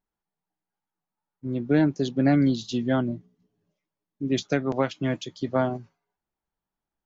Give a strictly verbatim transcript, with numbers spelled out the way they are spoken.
"Nie byłem też bynajmniej zdziwiony, gdyż tego właśnie oczekiwałem."